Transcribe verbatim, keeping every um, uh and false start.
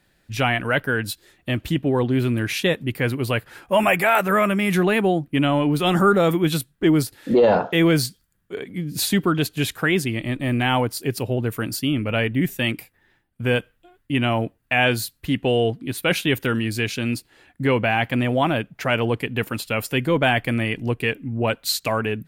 giant records, and people were losing their shit because it was like, oh my God, they're on a major label. You know, it was unheard of. It was just, it was, yeah, it was super just, just crazy. And, and now it's, it's a whole different scene. But I do think that, you know, as people, especially if they're musicians, go back and they want to try to look at different stuff, so they go back and they look at what started